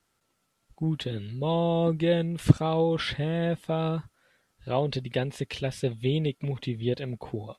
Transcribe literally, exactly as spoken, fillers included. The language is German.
Guten Morgen, Frau Schäfer, raunte die ganze Klasse wenig motiviert im Chor.